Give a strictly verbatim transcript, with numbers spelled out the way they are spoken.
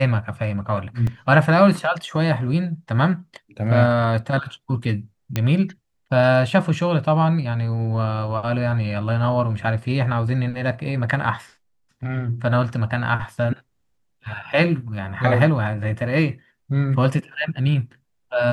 افهمك افهمك اقول لك. مم. انا في الاول اشتغلت شويه حلوين، تمام. تمام. فتلات شهور كده، جميل. فشافوا شغل طبعا يعني و- وقالوا يعني الله ينور ومش عارف ايه، احنا عاوزين ننقلك ايه مكان احسن. مم. فانا قلت مكان احسن، حلو يعني حاجه ايوه. حلوه يعني زي ترقيه. مم. فقلت تمام امين.